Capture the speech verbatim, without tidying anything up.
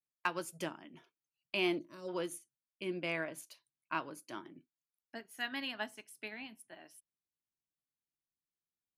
I was done. And I was embarrassed. I was done. But so many of us experience this.